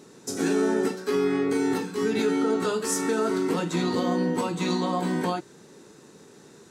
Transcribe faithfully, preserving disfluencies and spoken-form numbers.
Крепко так спят по делам, по делам, по